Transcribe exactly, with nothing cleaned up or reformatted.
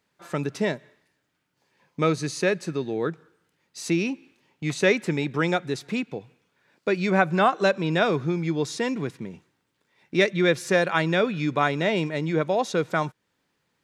from the tent. Moses said to the Lord, "See, you say to me, 'Bring up this people,' but you have not let me know whom you will send with me. Yet you have said, 'I know you by name,' and you have also found